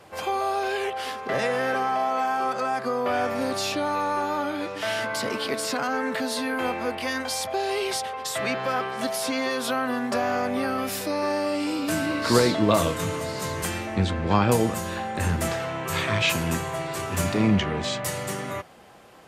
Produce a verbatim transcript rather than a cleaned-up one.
Lay it all out like a weather chart. Take your time cause you're up against space. Sweep up the tears running down your face. Great love is wild and passionate and dangerous.